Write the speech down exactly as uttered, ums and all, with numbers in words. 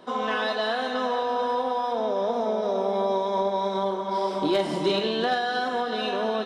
على نور يهدي الله لنور